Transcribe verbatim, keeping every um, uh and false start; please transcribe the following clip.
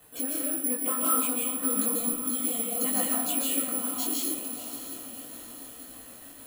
Le peinture du dodo, il y a la peinture décorative.